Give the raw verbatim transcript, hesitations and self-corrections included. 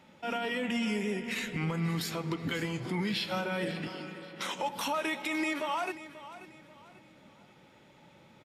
मनु सब करी तू इशारा ओ खर किन्नी वार